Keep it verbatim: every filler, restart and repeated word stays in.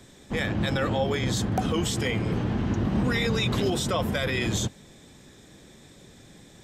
Yeah, and they're always posting really cool stuff that is